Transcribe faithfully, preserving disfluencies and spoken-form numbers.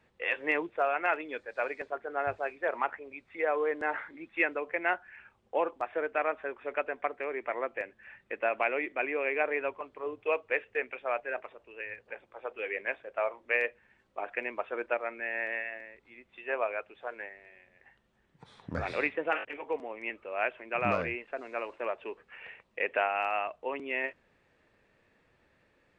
erne hutza dana, dinot, eta briken saltzen dana zakizer, margin gitzia hoena, gitzian daukena, hor, baserretarran zeukaten parte hori parlaten. Eta balio gehigarri daukon produktua beste enpresa batera pasatu de, pasatu de bien, ez? Eta hor, be, ba, azkenen baserretarran e, iritzize, ba, gehatu zen, e, ba, hori zen zan egoko movimiento, ez? Oindala hori zen, oindala urte batzuk. Eta oine,